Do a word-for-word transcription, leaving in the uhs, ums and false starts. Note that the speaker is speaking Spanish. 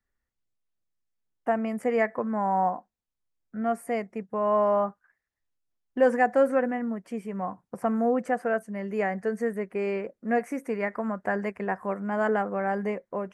También sería como, no sé, tipo, los gatos duermen muchísimo, o sea, muchas horas en el día, entonces de que no existiría como tal de que la jornada laboral de ocho